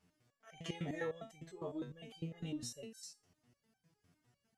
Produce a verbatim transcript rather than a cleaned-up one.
I came here wanting to avoid making any mistakes.